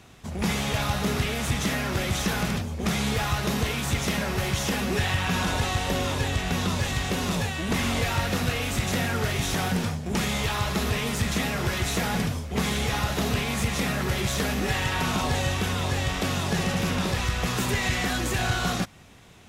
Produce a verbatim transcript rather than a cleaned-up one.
We are the lazy generation. We are the lazy generation now. We are the lazy generation. We are the lazy generation. We are the lazy generation now.